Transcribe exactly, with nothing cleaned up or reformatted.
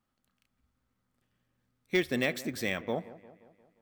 Here's the next example.